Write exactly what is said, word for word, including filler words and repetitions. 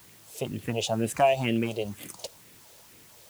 fit and finish on this guy, handmade in